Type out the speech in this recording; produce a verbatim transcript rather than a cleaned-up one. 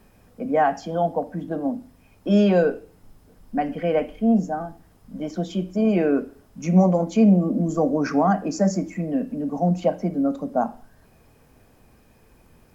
eh bien, attirer encore plus de monde. Et euh, malgré la crise, hein, des sociétés euh, du monde entier nous, nous ont rejoints, et ça, c'est une, une grande fierté de notre part.